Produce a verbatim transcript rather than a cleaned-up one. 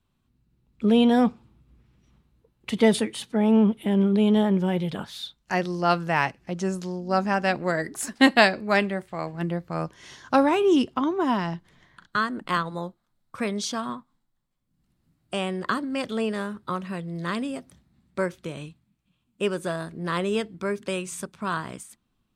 Lena to Desert Spring, and Lena invited us. I love that. I just love how that works. Wonderful, wonderful. All righty, Alma. I'm Alma Crenshaw, and I met Lena on her ninetieth birthday. It was a ninetieth birthday surprise.